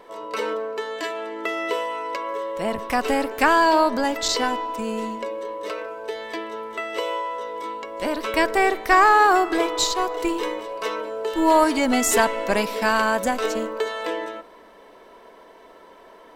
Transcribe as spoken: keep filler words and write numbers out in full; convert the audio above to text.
Terka, terka, obleč šaty. Terka, terka, obleč šaty. Pôjdeme sa prechádzať.